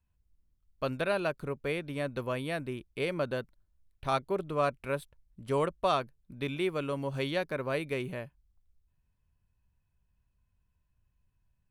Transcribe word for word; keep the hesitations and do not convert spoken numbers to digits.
ਪੰਦਰਾਂ ਲੱਖ ਰੁਪਏ ਦੀਆਂ ਦਵਾਈਆਂ ਦੀ ਇਹ ਮਦਦ ਠਾਕੁਰਦਵਾਰਾ ਟਰੱਸਟ, ਜੋੜਭਾਗ, ਦਿੱਲੀ ਵੱਲੋਂ ਮੁਹੱਈਆ ਕਰਵਾਈ ਗਈ ਹੈ।